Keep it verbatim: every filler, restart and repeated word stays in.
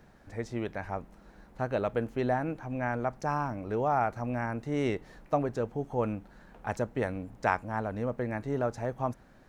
ใช้ชีวิตนะครับถ้าเกิดเราเป็นฟรีแลนซ์ทำงานรับจ้างหรือว่าทำงานที่ต้องไปเจอผู้คนอาจจะเปลี่ยนจากงานเหล่านี้มาเป็นงานที่เราใช้ความ